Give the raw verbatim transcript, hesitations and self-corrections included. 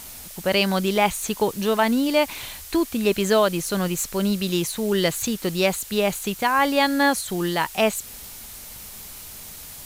occuperemo di lessico giovanile. Tutti gli episodi sono disponibili sul sito di S B S Italian, sulla S